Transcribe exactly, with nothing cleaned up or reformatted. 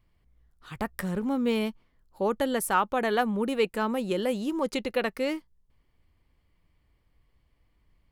அட கருமமே, ஹோட்டல்ல சாப்பாடெல்லாம் மூடி வைக்காம எல்லாம் ஈ மொச்சிட்டு கிடக்கு.